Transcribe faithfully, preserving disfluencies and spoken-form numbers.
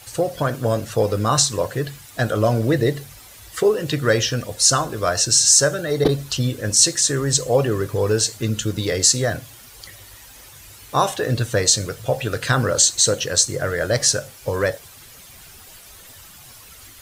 four point one for the master locket, and along with it, full integration of Sound Devices seven eighty-eight T and six series audio recorders into the A C N. After interfacing with popular cameras such as the Arri Alexa or Red